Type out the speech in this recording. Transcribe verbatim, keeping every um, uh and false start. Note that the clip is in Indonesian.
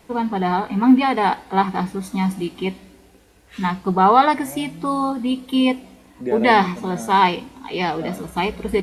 Itu kan padahal emang dia ada lah kasusnya sedikit. Nah, kebawalah ke situ dikit. Udah selesai. Ya, udah selesai terus dia